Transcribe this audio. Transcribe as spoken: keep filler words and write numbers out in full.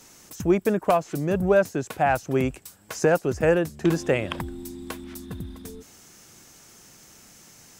Sweeping across the Midwest this past week, Seth was headed to the stand.